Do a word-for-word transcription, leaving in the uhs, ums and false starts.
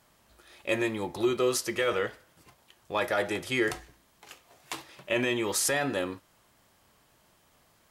And then you'll glue those together like I did here, and then you'll sand them